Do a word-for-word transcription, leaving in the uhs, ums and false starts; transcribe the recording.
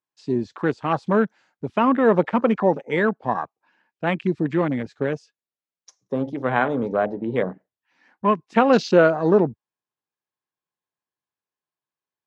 This is Chris Hosmer, the founder of a company called AirPop. Thank you for joining us, Chris. Thank you for having me. Glad to be here. Well, tell us uh, a little